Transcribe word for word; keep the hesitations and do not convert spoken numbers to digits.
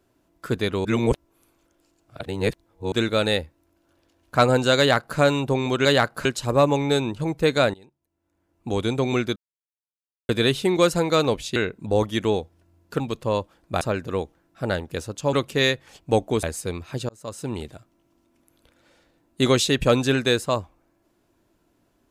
그대로 못 아니네. 오들 간에 강한 자가 약한 동물과 약을 잡아먹는 형태가 아닌 모든 동물들 그들의 힘과 상관없이 먹이로 큰부터 살도록 하나님께서 저렇게 먹고 말씀하셨었습니다. 이것이 변질돼서